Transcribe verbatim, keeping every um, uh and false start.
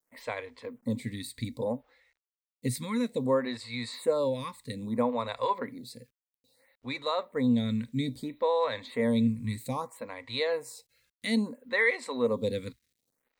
excited to introduce people. It's more that the word is used so often, we don't want to overuse it. We love bringing on new people and sharing new thoughts and ideas. And there is a little bit of